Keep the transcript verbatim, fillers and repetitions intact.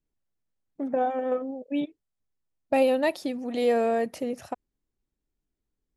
Bah oui. Bah il y en a qui voulaient euh, télétravailler.